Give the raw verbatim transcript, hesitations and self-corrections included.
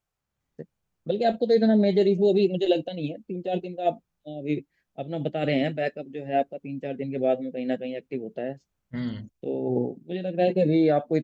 बल्कि आपको तो इतना मेजर इशू अभी मुझे लगता नहीं है, तीन चार दिन का आप अभी अपना बता रहे हैं, बैकअप जो है आपका तीन चार दिन के बाद में कहीं ना कहीं एक्टिव होता है। हम्म। तो मुझे लग रहा है कि अभी आपको